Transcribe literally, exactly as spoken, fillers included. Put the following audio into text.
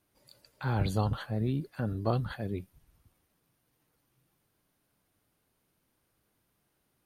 ارزان خری انبان خری